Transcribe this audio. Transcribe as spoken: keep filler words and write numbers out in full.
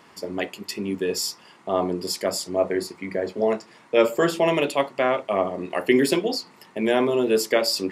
I might continue this um, and discuss some others if you guys want. The first one I'm going to talk about um, are finger symbols, and then I'm going to discuss some